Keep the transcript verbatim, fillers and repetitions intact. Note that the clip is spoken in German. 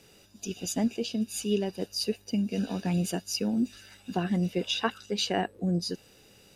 Die wesentlichen Ziele der zünftigen Organisation waren wirtschaftliche und